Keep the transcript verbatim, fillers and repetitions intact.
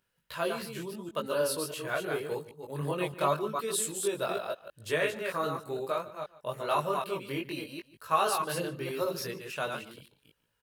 अट्ठाईस जून पंद्रह सौ छियानवे को उन्होंने काबुल के सूबेदार जैन खान कोका और लाहौर की बेटी खास महल बेगम से शादी की।